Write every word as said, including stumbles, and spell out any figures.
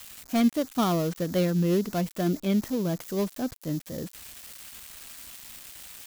Hence it follows that they are moved by some intellectual substances.